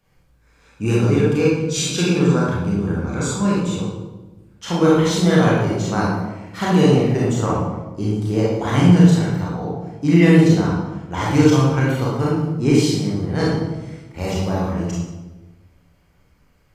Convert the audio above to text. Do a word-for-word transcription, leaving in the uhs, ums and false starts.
유행어도 이렇게 시적인 요소가 담긴 노래말을 선호했지요. 천구백팔십 년에 발표했지만 한경영의 표현처럼 인기의 완행열차를 타고 일 년이 지나 라디오 전파를 뒤덮은 옛 시인의 노래는 대중과의 관련 중